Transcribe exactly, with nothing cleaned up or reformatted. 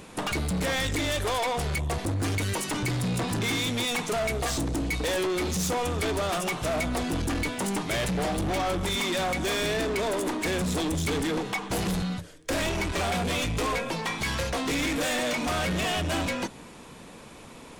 que llegó, y mientras el sol levanta, me pongo al día de lo que sucedió. Tempranito y de mañana